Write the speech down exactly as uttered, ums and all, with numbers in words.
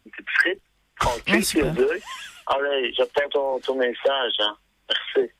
t'es prête? Tranquille, tu veux dire? Allez, j'attends ton, ton message, hein. Merci.